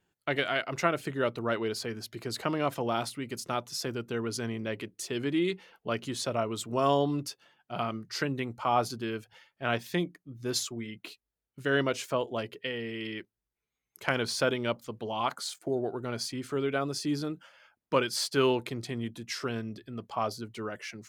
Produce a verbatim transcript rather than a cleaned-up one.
I, I, I'm trying to figure out the right way to say this, because coming off of last week, it's not to say that there was any negativity. Like you said, I was whelmed, um, trending positive. And I think this week very much felt like a kind of setting up the blocks for what we're going to see further down the season, but it still continued to trend in the positive direction